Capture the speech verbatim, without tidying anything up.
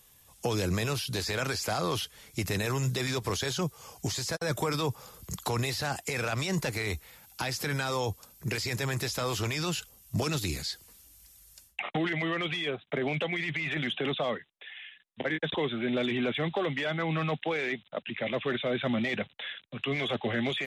o de al menos de ser arrestados y tener un debido proceso. ¿Usted está de acuerdo con esa herramienta que ha estrenado recientemente Estados Unidos? Buenos días. Julio, muy buenos días. Pregunta muy difícil y usted lo sabe. Varias cosas. En la legislación colombiana uno no puede aplicar la fuerza de esa manera. Nosotros nos acogemos